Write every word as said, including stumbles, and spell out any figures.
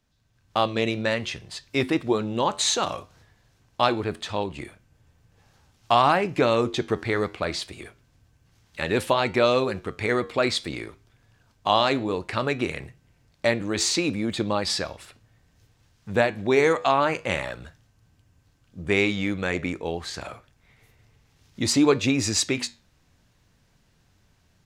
are many mansions. If it were not so, I would have told you. I go to prepare a place for you. And if I go and prepare a place for you, I will come again and receive you to myself, that where I am, there you may be also. You see what Jesus speaks